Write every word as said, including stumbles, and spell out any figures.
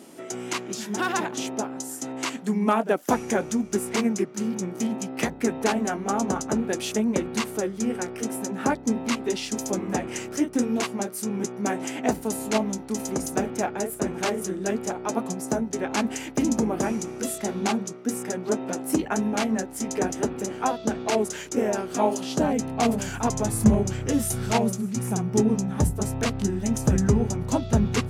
Ich mach keinen Spaß. Du Motherfucker, du bist hängen geblieben wie die Kacke deiner Mama an beim Schwengel. Du Verlierer, kriegst nen Haken wie der Schuh von Nike. Tritte nochmal zu mit mein Air Force One und du fliegst weiter als ein Reiseleiter, aber kommst dann wieder an wie ein Boomerang. Du bist kein Mann, du bist kein Rapper. Zieh an meiner Zigarette, atme aus, der Rauch steigt auf, aber Smoke ist raus. Du liegst am Boden, hast das Battle längst verloren. Kommt dann Witz